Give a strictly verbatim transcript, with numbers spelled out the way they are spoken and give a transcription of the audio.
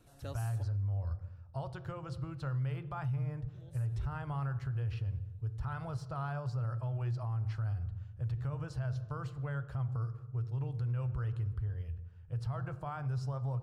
bags, and more. All Tecovas boots are made by hand in a time-honored tradition with timeless styles that are always on trend. And Tecovas has first wear comfort with little to no break-in period. It's hard to find this level of